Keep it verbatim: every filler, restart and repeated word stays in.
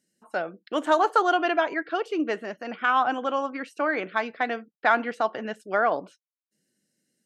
Awesome. Well, tell us a little bit about your coaching business and how, and a little of your story and how you kind of found yourself in this world.